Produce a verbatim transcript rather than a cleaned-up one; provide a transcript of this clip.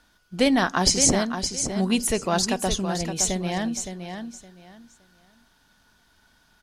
Dena hasi zen, mugitzeko askatasunaren izenean,